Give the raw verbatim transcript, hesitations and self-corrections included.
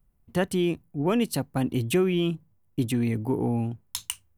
tati woni capanɗe jowi e joweego'o.